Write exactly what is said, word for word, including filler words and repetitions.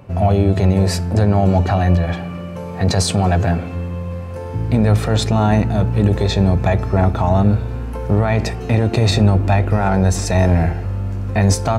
Or you can use the normal calendar and just one of them. In the first line of educational background column, write educational background in the center and start